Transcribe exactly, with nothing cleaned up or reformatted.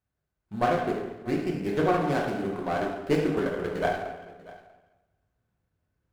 மடத்தில் வீட்டின் எஜமானியாக இருக்குமாறு கேட்டுக் கொள்ளப்படுகிறார்.